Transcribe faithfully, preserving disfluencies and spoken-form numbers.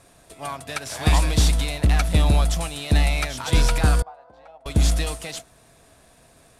Well, I'm dead asleep. I'm Michigan, F N one twenty in the A M G. I just got up out of jail, but you still catch